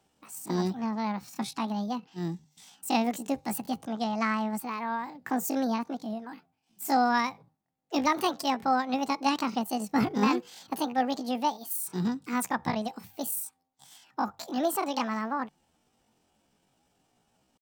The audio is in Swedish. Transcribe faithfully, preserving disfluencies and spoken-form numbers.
Alltså, mm. det var första grejer. Mm. Så jag har vuxit upp och sett jättemycket live och sådär och konsumerat mycket humor. Så ibland tänker jag på, nu vet jag, det här kanske är ett sidospår, mm. men jag tänker på Ricky Gervais. Mm. Han skapade The Office. Och nu minns jag inte hur gammal han var.